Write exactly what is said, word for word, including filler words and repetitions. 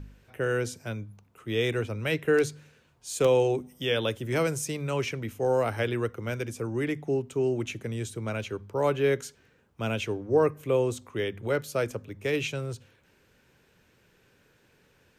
and creators and makers. So yeah, like if you haven't seen Notion before, I highly recommend it. It's a really cool tool which you can use to manage your projects, manage your workflows, create websites, applications.